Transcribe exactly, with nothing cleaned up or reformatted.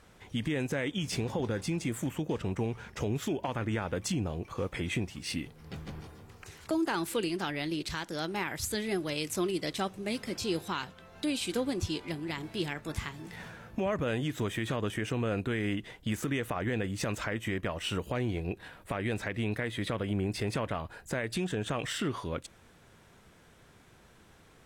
以便在疫情后的经济复苏过程中重塑澳大利亚的技能和培训体系。工党副领导人理查德·迈尔斯认为，总理的 JobMaker 计划对许多问题仍然避而不谈。墨尔本一所学校的学生们对以色列法院的一项裁决表示欢迎。法院裁定该学校的一名前校长在精神上适合